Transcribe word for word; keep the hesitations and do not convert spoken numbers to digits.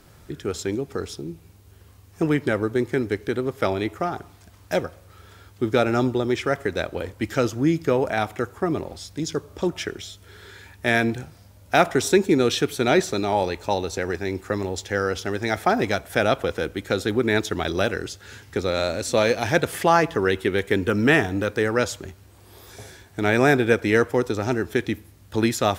to a single person, and we've never been convicted of a felony crime, ever. We've got an unblemished record that way because we go after criminals. These are poachers. And after sinking those ships in Iceland, oh, they called us everything, criminals, terrorists, and everything. I finally got fed up with it because they wouldn't answer my letters. Because uh, so I, I had to fly to Reykjavik and demand that they arrest me. And I landed at the airport. There's one hundred fifty police officers